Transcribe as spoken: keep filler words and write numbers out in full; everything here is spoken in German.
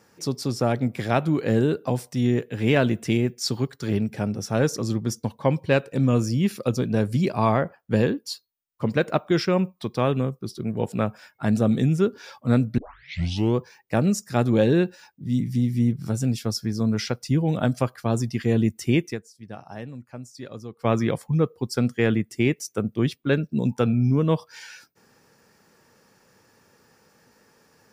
sozusagen graduell auf die Realität zurückdrehen kann. Das heißt, also du bist noch komplett immersiv, also in der V R-Welt, komplett abgeschirmt, total, ne, bist irgendwo auf einer einsamen Insel und dann so ganz graduell, wie, wie, wie, weiß ich nicht was, wie so eine Schattierung einfach quasi die Realität jetzt wieder ein und kannst die also quasi auf hundert Prozent Realität dann durchblenden und dann nur noch